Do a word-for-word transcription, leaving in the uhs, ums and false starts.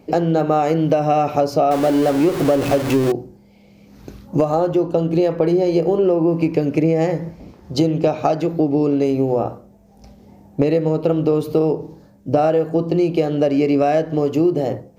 अन्नमा इंदहा हसा मन लम युक़बल हज्जुहु, वहाँ जो कंकरियाँ पड़ी हैं ये उन लोगों की कंकरियाँ हैं जिनका हज कबूल नहीं हुआ। मेरे मोहतरम दोस्तों, दार क़ुतनी के अंदर ये रिवायत मौजूद है